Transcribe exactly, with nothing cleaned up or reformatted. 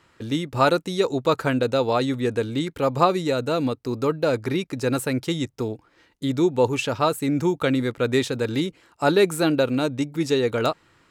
ಲಿ ಭಾರತೀಯ ಉಪಖಂಡದ ವಾಯುವ್ಯದಲ್ಲಿ ಪ್ರಭಾವಿಯಾದ ಮತ್ತು ದೊಡ್ಡ ಗ್ರೀಕ್ ಜನಸಂಖ್ಯೆಯಿತ್ತು, ಇದು ಬಹುಶಃ ಸಿಂಧೂ ಕಣಿವೆ ಪ್ರದೇಶದಲ್ಲಿ ಅಲೆಕ್ಸಾಂಡರ್ನ ದಿಗ್ವಿಜಯಗಳ